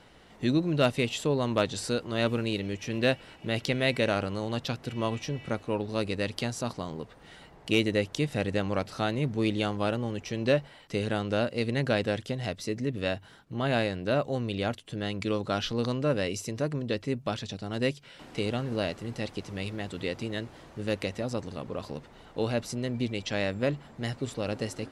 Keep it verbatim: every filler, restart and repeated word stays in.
Hüquq müdafiəçisi olan bacısı noyabrın iyirmi üçündə məhkəmə qərarını ona çatdırmaq üçün prokurorluğa gedərkən saxlanılıb. Qeyd edək ki, Fəridə Muradxani bu il yanvarın on üçündə Tehranda evinə qayıdarkən həbs edilib və may ayında on milyard tümən girov qarşılığında və istintaq müddəti başa çatanadək Tehran vilayətini tərk etmək məhdudiyyəti ilə müvəqqəti azadlığa buraxılıb. O, həbsindən bir neçə ay əvvəl məhbuslara dəstək